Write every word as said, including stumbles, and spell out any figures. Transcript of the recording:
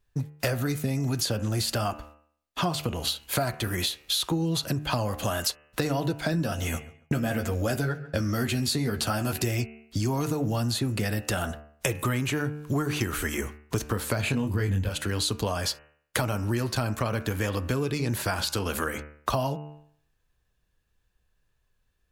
everything would suddenly stop. Hospitals, factories, schools, and power plants, they all depend on you. No matter the weather, emergency, or time of day, you're the ones who get it done. At Grainger, we're here for you with professional-grade industrial supplies. Count on real-time product availability and fast delivery. Call